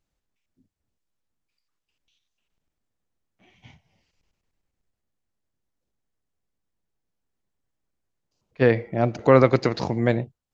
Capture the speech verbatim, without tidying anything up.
اوكي، يعني انت كل ده كنت بتخم مني.